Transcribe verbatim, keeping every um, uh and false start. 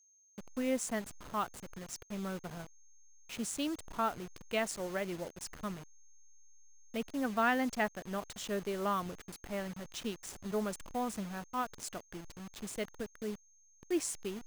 A queer sense of heartsickness came over her. She seemed partly to guess already what was coming. Making a violent effort not to show the alarm which was paling her cheeks and almost causing her heart to stop beating, she said quickly, "Please speak.